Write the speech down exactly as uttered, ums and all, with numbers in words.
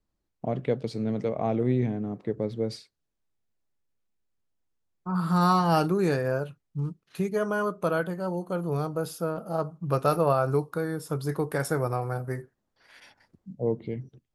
और क्या पसंद है? मतलब आलू ही है ना आपके पास बस? हाँ आलू ही है यार। हम्म, ठीक है मैं पराठे का वो कर दूंगा, बस अ, आप बता दो आलू के सब्जी को कैसे बनाऊं मैं अभी। ओके।